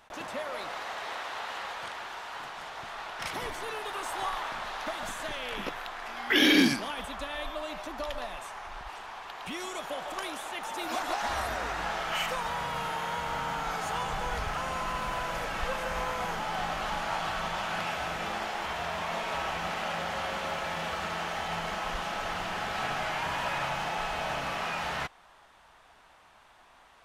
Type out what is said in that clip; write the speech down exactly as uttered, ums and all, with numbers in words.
To Terry. Takes it into the slot. Big save. Slides it diagonally to Gomez. Beautiful three sixty with the power. Scores! Overtime winner!